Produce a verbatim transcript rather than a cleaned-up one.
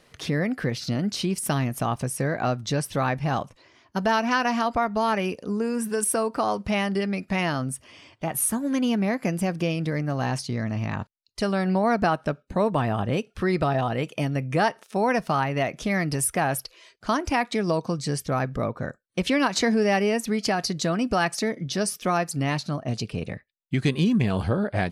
Kiran Krishnan, Chief Science Officer of Just Thrive Health, about how to help our body lose the so-called pandemic pounds that so many Americans have gained during the last year and a half. To learn more about the probiotic, prebiotic, and the gut fortify that Kiran discussed, contact your local Just Thrive broker. If you're not sure who that is, reach out to Joni Blackster, Just Thrive's national educator. You can email her at